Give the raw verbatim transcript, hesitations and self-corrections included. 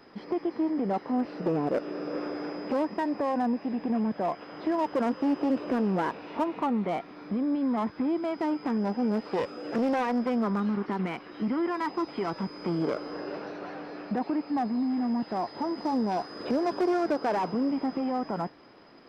私的権利の行使である。共産党の導きのもと、中国の政権機関は香港で人民の生命財産を保護し、国の安全を守るため、いろいろな措置をとっている。独立の文明のもと、香港を中国領土から分離させようとの